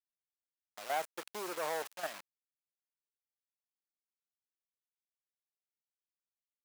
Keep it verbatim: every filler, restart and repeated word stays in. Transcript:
Now, that's the key to the whole thing.